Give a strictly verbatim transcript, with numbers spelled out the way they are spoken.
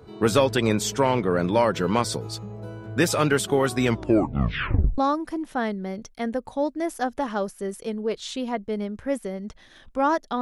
resulting in stronger and larger muscles. This underscores the importance. Long confinement and the coldness of the houses in which she had been imprisoned brought on